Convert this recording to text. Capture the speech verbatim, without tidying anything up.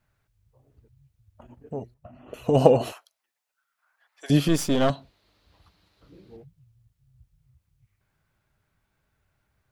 Oh, oh, c'est difficile, hein?